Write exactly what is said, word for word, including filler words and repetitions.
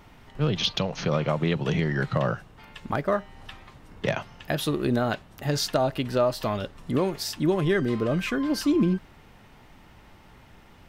I really just don't feel like I'll be able to hear your car. My car? Yeah. Absolutely not. It has stock exhaust on it. You won't you won't hear me, but I'm sure you'll see me.